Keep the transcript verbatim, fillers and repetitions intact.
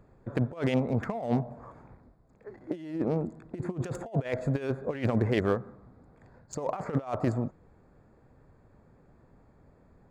the bug in, in Chrome, it, it will just fall back to the original behavior. So after that is